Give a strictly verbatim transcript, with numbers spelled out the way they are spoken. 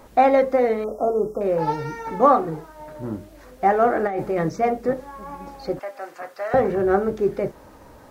Elle était, elle était bonne. Hmm. Et alors elle a été enceinte. C'était un facteur, un jeune homme qui était